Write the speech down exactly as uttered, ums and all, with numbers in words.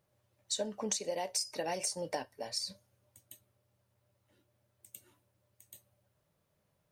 Són considerats treballs notables.